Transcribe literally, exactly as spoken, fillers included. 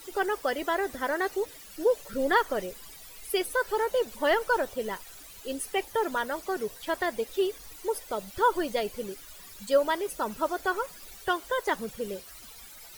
କନ କରିବାର ଧାରଣାକୁ ମୁଁ ଘୃଣା କରେ। ଶେଷ ଥରଟି ଭୟଙ୍କର ଥିଲା। ଇନ୍ସପେକ୍ଟର ମାନଙ୍କ ରୁକ୍ଷତା ଦେଖି ମୁଁ ସ୍ତବ୍ଧ ହୋଇଯାଇଥିଲି, ଯେଉଁମାନେ ସମ୍ଭବତଃ ଟଙ୍କା ଚାହୁଁଥିଲେ।